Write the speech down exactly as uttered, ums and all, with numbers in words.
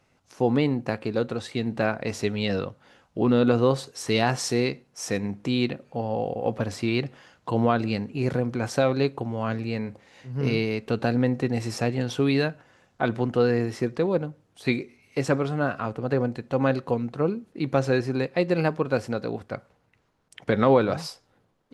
fomenta que el otro sienta ese miedo. Uno de los dos se hace sentir o, o percibir como alguien irreemplazable, como alguien Ujú. eh, totalmente necesario en su vida, al punto de decirte, bueno, si esa persona automáticamente toma el control y pasa a decirle, ahí tenés la puerta si no te gusta, pero no vuelvas.